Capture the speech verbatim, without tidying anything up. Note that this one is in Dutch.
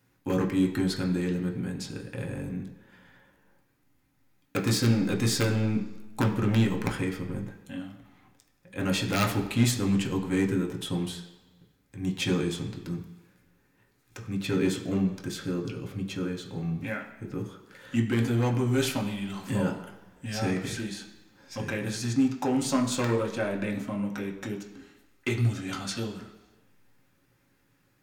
waarop je je kunst kan delen met mensen. En het is een, het is een compromis op een gegeven moment. Ja. En als je daarvoor kiest, dan moet je ook weten dat het soms niet chill is om te doen. Toch niet chill is om te schilderen of niet chill is om... Ja. Je, toch? Je bent er wel bewust van in ieder geval. Ja, ja zeker. Precies. Oké, okay, dus het is niet constant zo dat jij denkt van oké, okay, kut, ik moet weer gaan schilderen.